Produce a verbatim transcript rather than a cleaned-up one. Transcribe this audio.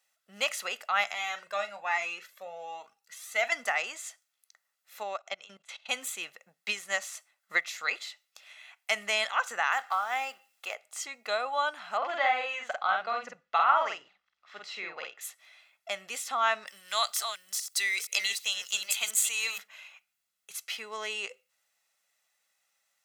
Next week, I am going away for seven days for an intensive business retreat. And then after that, I get to go on holidays. I'm going to Bali for two weeks. And this time, not on to do anything intensive. It's purely